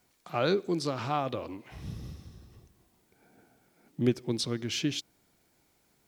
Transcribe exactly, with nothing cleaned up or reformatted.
all unser Hadern mit unserer Geschichte,